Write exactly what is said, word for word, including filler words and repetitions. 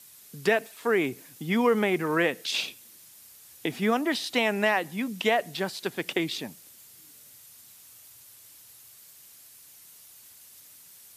debt-free. You were made rich. If you understand that, you get justification.